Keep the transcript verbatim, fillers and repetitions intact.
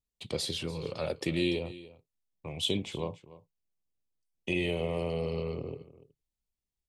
qui passait sur, euh, à la télé, euh, à l'ancienne, tu vois. Et, euh,